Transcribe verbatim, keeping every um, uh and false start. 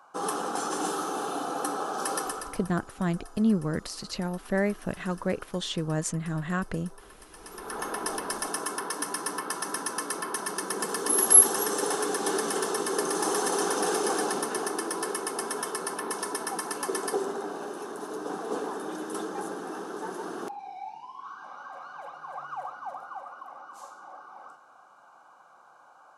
Could not find any words to tell Fairyfoot how grateful she was and how happy.